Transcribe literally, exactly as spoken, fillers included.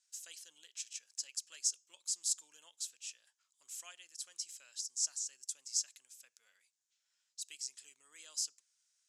Faith and Literature takes place at Bloxham School in Oxfordshire on Friday the twenty-first and Saturday the twenty-second of February. Speakers include Marie Elsa